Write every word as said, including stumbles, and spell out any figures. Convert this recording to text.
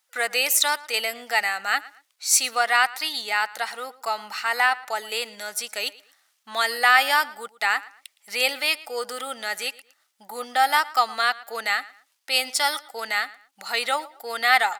प्रदेश र तेलङ्गानामा शिवरात्रि यात्राहरू कम्भालापल्ले नजिकै मल्लाय गुट्टा, रेलवे कोदुरु नजिक गुण्डलकम्मा कोना, पेन्चलकोना, भैरवकोना र